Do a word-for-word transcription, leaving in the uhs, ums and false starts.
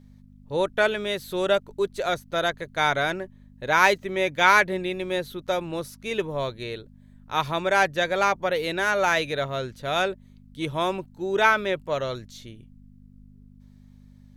होटलमे शोरक उच्च स्तरक कारण रातिमे गाढ़ निन्नमे सुतब मोश्किल भऽ गेल आ हमरा जगला पर एना लागि रहल छल कि हम कूड़ामे पड़ल छी।